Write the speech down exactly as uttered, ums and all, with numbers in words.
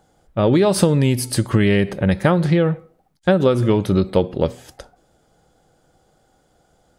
Uh, we also need to create an account here, and let's go to the top left.